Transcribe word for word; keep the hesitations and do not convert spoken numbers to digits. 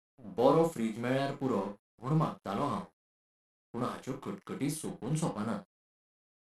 बरो फ्रीज मेळ्ळ्यार पुरो म्हूण मागतालों हांव, पूण हाच्यो कटकटी सोंपून सोंपनात.